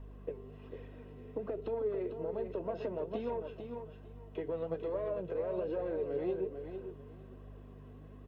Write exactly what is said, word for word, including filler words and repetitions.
Nunca tuve momentos más emotivos que cuando me tocaba entregar la llave de mi vida